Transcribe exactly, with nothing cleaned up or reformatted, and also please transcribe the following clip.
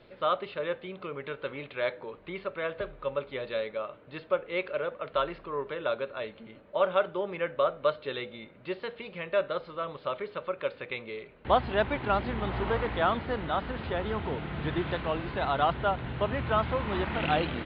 सात इशारिया तीन किलोमीटर तवील ट्रैक को तीस अप्रैल तक मुकम्मल किया जाएगा, जिस पर एक अरब अड़तालीस करोड़ रुपए लागत आएगी और हर दो मिनट बाद बस चलेगी, जिससे फी घंटा दस हजार मुसाफिर सफर कर सकेंगे। बस रैपिड ट्रांसिट मंसूबे के क़याम से न सिर्फ शहरियों को जदीद टेक्नोलॉजी से आरास्ता पब्लिक ट्रांसपोर्ट मुयस्सर आएगी,